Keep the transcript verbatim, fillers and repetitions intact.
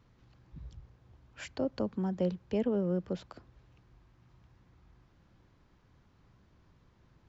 что топ модель первый выпуск